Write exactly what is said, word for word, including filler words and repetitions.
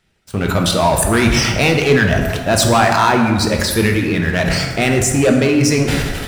when it comes to all three, and internet. That's why I use Xfinity Internet, and it's the amazing